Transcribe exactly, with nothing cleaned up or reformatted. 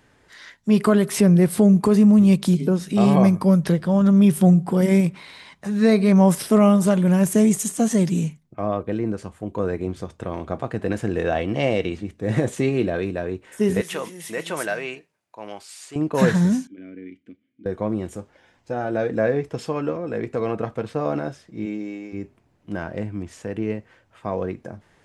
mi colección de Funkos y muñequitos y me Ah, encontré con mi Funko de, de Game of Thrones. ¿Alguna vez he visto esta serie? oh, qué lindo esos Funko de Games of Thrones. Capaz que tenés el de Daenerys, ¿viste? Sí, la vi, la vi. Sí, De sí, sí, hecho, sí, de sí, hecho me la sí. vi como cinco veces, Ajá. me la habré visto, del comienzo. O sea, la, la he visto solo, la he visto con otras personas y nada, es mi serie favorita.